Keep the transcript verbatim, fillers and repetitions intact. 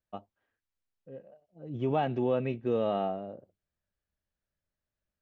呃，一万多那个